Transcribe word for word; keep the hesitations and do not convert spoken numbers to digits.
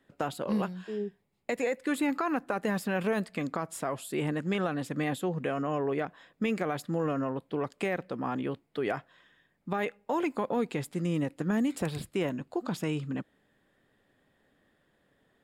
tasolla. Mm. Että et kyllä siihen kannattaa tehdä sellainen röntgenkatsaus siihen, että millainen se meidän suhde on ollut ja minkälaista mulle on ollut tulla kertomaan juttuja. Vai oliko oikeasti niin, että mä en itse asiassa tiennyt, kuka se ihminen